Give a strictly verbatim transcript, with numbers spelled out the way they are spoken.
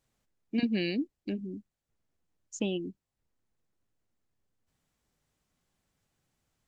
Uhum, uhum. Sim.